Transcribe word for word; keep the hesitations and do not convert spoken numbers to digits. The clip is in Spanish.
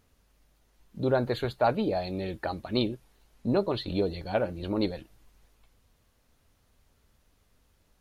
Durante su estadía en el Campanil, no consiguió llegar al mismo nivel.